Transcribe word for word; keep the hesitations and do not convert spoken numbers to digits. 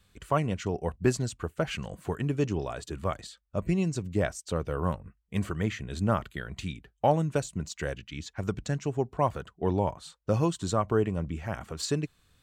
financial or business professional for individualized advice. Opinions of guests are their own. Information is not guaranteed. All investment strategies have the potential for profit or loss. The host is operating on behalf of Syndicate.